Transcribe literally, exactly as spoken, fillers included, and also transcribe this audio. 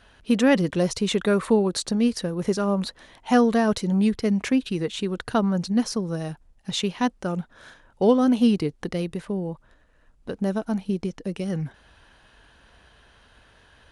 He dreaded lest he should go forwards to meet her, with his arms held out in mute entreaty that she would come and nestle there, as she had done, all unheeded the day before, but never unheeded again.